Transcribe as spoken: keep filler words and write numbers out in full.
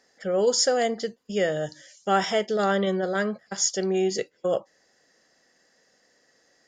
He also ended the year by headlining the Lancaster Music Co-op.